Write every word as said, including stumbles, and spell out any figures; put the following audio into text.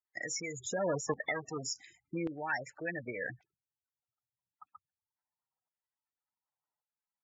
as he is jealous of Arthur's new wife, Guinevere.